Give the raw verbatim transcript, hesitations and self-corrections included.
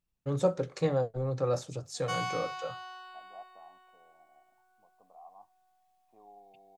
Non so perché mi è venuta l'associazione a Giorgia. Eh, Giorgia è anche molto brava, più